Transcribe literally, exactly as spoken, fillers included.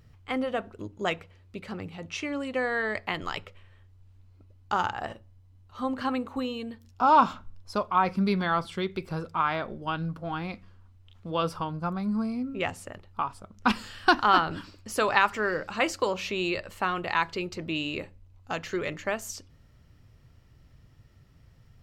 ended up like becoming head cheerleader and like uh, homecoming queen. Ah, oh, so I can be Meryl Streep because I at one point was homecoming queen? Yes, Sid. Awesome. um, so after high school, she found acting to be a true interest.